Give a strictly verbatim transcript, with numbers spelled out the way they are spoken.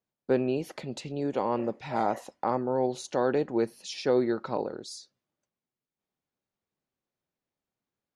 Beneath continued on the path Amaral started with Show Your Colors.